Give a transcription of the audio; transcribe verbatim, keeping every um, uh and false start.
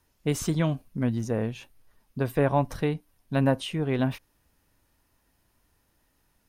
Essayons, me disais-je, de faire entrer la nature et l'infini.